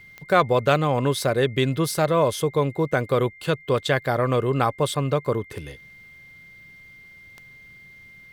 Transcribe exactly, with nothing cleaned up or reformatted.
ଅଶୋକାବଦାନ ଅନୁସାରେ ବିନ୍ଦୁସାର ଅଶୋକଙ୍କୁ ତାଙ୍କ ରୁକ୍ଷ ତ୍ୱଚା କାରଣରୁ ନାପସନ୍ଦ କରୁଥିଲେ ।